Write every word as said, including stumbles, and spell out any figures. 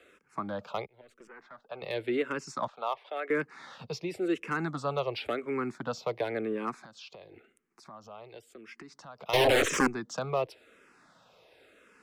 von der Krankenhausgesellschaft N R W heißt es auf Nachfrage, es ließen sich keine besonderen Schwankungen für das vergangene Jahr feststellen. Zwar seien es zum Stichtag einunddreißigsten Dezember